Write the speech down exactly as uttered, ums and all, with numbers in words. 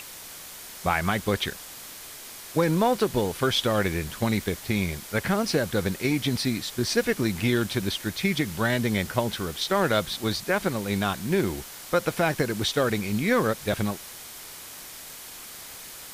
by Mike Butcher. When Multiple first started in twenty fifteen, the concept of an agency specifically geared to the strategic branding and culture of startups was definitely not new, but the fact that it was starting in Europe definitely